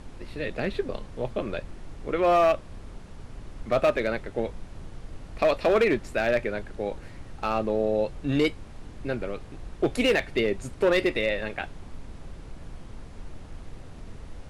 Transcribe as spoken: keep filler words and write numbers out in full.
しない大丈夫なの？わかんない。俺はバターというかなんかこう倒倒れるって言ったらあれだけどなんかこうあのねなんだろう起きれなくてずっと寝ててなんか